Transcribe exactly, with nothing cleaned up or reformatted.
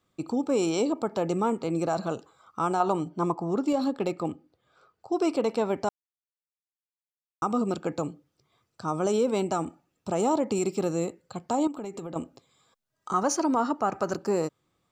கூபையை ஏகப்பட்ட டிமாண்ட் என்கிறார்கள். ஆனாலும் நமக்கு உறுதியாக கிடைக்கும். கூபை கிடைக்காவிட்டால் ஞாபகம் இருக்கட்டும், கவலையே வேண்டாம், ப்ரையாரிட்டி இருக்கிறது, கட்டாயம் கிடைத்துவிடும். அவசரமாக பார்ப்பதற்கு